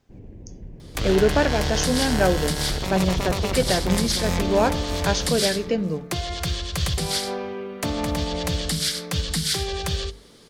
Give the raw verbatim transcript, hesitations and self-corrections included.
Europar Batasunean gaude, baina zatiketa administratiboak asko eragiten du.